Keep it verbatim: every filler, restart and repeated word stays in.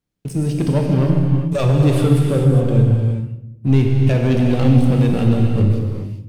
Als sie sich getroffen haben? Warum die fünf bei ihm arbeiten? Nee, er will die Namen von den anderen fünf.